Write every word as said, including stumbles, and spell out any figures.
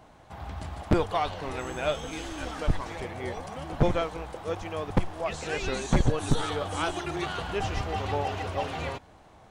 Bill Cosby and everything. That, that's complicated here. Folks, I was going to let you know, the people watching this or the people in the video, I, this is for the long.